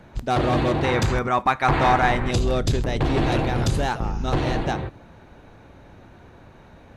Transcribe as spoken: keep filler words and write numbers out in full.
Дорогу ты выбрал, по которой не лучше дойти до конца. Но это